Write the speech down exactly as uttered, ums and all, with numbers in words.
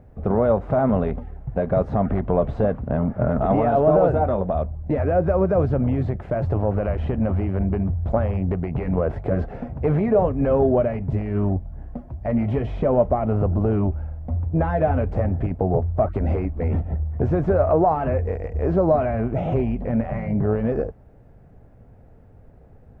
The royal family that got some people upset, and uh, I yeah, well, what was that all about? Yeah, that, that, that was a music festival that I shouldn't have even been playing to begin with, because if you don't know what I do, and you just show up out of the blue, nine out of ten people will fucking hate me. It's, it's a, a lot of, it's a lot of hate and anger, and it,